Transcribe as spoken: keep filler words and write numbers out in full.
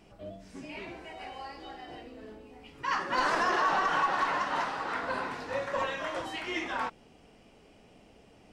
Siempre te voy con la terminología. ¡Le ponemos musiquita!